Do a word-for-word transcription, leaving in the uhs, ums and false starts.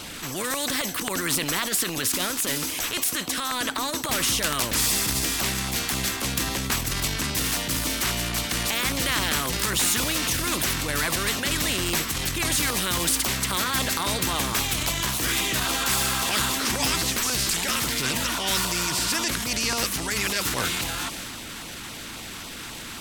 World headquarters in Madison, Wisconsin, it's the Todd Albar Show. And now, pursuing truth wherever it may lead, here's your host, Todd Albar. Across Wisconsin on the Civic Media Radio Network.